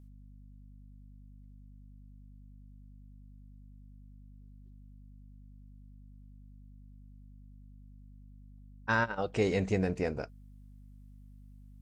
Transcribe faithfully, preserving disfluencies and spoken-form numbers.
Ah, ok, entiendo, entiendo.